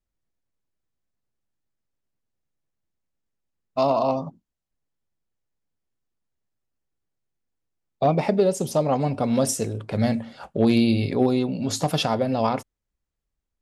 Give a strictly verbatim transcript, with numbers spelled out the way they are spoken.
اه اه اه بحب باسم سمرة عموما كممثل كمان و... ومصطفى شعبان لو عارف.